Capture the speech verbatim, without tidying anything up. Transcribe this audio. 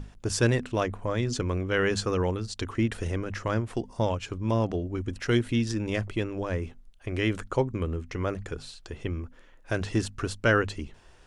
The Senate likewise, among various other honours, decreed for him a triumphal arch of marble with trophies in the Appian Way, and gave the cognomen of Germanicus to him and his prosperity.